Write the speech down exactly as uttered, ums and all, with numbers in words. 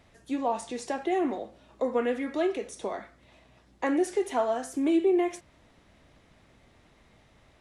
you lost your stuffed animal, or one of your blankets tore. And this could tell us maybe next